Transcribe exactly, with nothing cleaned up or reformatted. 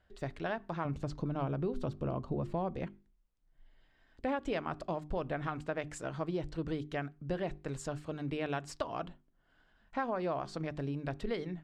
utvecklare på Halmstads kommunala bostadsbolag H F A B. Det här temat av podden Halmstad växer har vi gett rubriken Berättelser från en delad stad. Här har jag, som heter Linda Thulin,